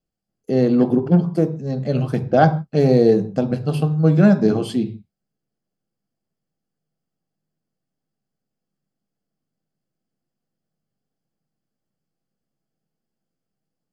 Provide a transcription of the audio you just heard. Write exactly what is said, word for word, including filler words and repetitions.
Eh, los grupos que, en, en los que estás eh, tal vez no son muy grandes, ¿o sí?